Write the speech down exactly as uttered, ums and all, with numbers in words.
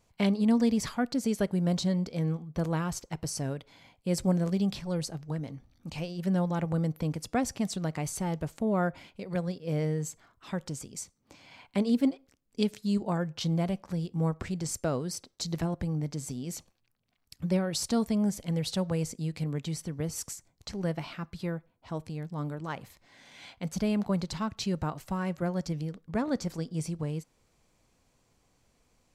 And you know, ladies, heart disease, like we mentioned in the last episode, is one of the leading killers of women. Okay, even though a lot of women think it's breast cancer, like I said before, it really is heart disease. And even if you are genetically more predisposed to developing the disease, there are still things and there's still ways that you can reduce the risks to live a happier, healthier, longer life. And today I'm going to talk to you about five relatively, relatively easy ways